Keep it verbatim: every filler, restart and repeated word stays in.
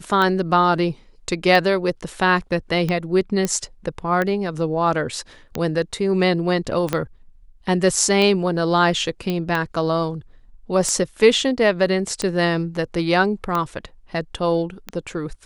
find the body, together with the fact that they had witnessed the parting of the waters when the two men went over, and the same when Elisha came back alone, was sufficient evidence to them that the young prophet had told the truth.